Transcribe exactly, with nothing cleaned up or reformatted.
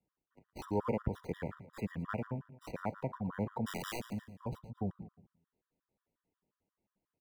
Su obra posterior, sin embargo, se harta con ver cómo se hacen dos boom.